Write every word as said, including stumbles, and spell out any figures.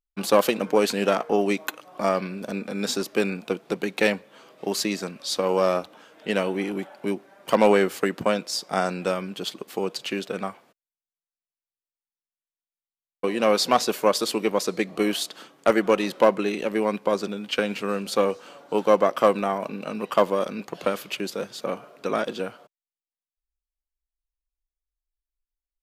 So I think the boys knew that all week, um, and, and this has been the, the big game all season. So, uh, you know, we, we, we come away with three points and um, just look forward to Tuesday now. You know, it's massive for us. This will give us a big boost. Everybody's bubbly, everyone's buzzing in the changing room. So we'll go back home now and, and recover and prepare for Tuesday. So delighted, yeah.